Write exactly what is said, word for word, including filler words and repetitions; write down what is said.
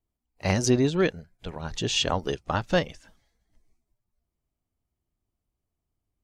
as it is written, the righteous shall live by faith.